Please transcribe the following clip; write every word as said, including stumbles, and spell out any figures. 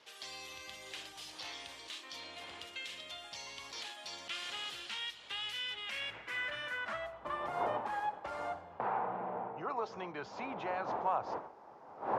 You're listening to C Jazz Plus.